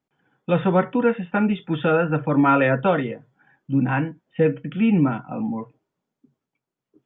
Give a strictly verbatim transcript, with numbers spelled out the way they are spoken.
Les obertures estan disposades de forma aleatòria, donant cert ritme al mur.